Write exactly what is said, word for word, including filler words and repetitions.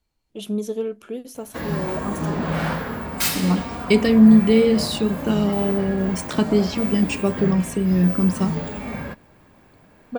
Je miserais le plus, ça serait euh, Instagram. Ouais. Et tu as une idée sur ta stratégie ou bien tu vas te lancer euh, comme ça?